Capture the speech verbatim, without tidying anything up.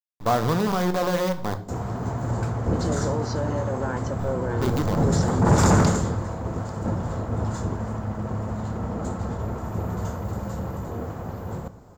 বাঢ়নি মাৰিলেৰে মাই It has also had a writer program on the same